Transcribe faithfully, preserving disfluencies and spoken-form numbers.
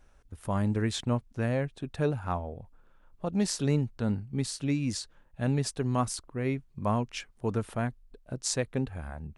The finder is not there to tell how, but Miss Linton, Miss Lees, and Mister Musgrave vouch for the fact at second hand.